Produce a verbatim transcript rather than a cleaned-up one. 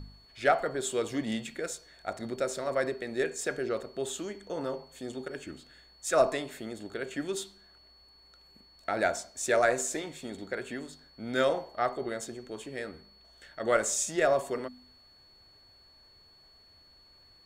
Já para pessoas jurídicas, a tributação ela vai depender se a P J possui ou não fins lucrativos. Se ela tem fins lucrativos, aliás, se ela é sem fins lucrativos, não há cobrança de imposto de renda. Agora, se ela for uma